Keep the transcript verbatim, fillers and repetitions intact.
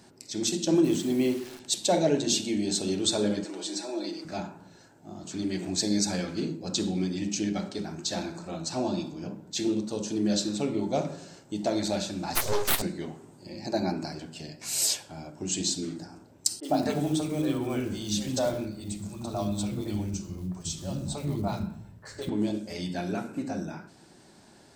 지금 시점은 예수님이 십자가를 지시기 위해서 예루살렘에 들어오신 상황이니까 어, 주님의 공생의 사역이 어찌 보면 일주일밖에 남지 않은 그런 상황이고요. 지금부터 주님이 하시는 설교가 이 땅에서 하신 마지막 설교에 해당한다, 이렇게 어, 볼 수 있습니다. 마태복음 설교 내용을 이십이 장 뒷부분부터 나오는 설교 내용을 쭉 보시면 설교가 크게 보면 A 단락, B 단락,